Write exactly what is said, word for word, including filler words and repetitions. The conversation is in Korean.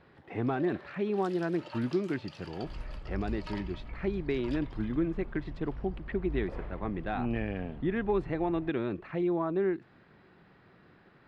대만은 타이완이라는 굵은 글씨체로, 대만의 제일 도시 타이베이는 붉은색 글씨체로 표기, 표기되어 있었다고 합니다. 네. 이를 본 세관원들은 타이완을